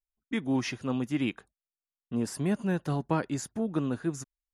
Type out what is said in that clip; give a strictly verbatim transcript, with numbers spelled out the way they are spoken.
бегущих на материк. Несметная толпа испуганных и взволнованных